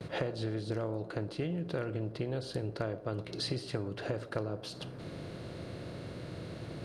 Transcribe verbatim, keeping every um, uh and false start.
Had the withdrawal continued, Argentina's entire banking system would have collapsed.